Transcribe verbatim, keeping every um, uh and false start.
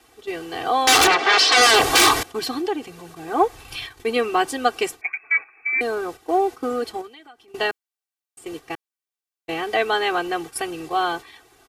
아주 였나요? 벌써 한 달이 된 건가요? 왜냐면 마지막 게스트였고 그 전에가 김다영 있으니까 네, 한 달 만에 만난 목사님과